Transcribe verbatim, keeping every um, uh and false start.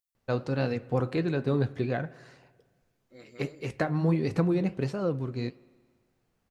La autora de ¿Por qué te lo tengo que explicar? e- Ujú. está muy, está muy bien expresado porque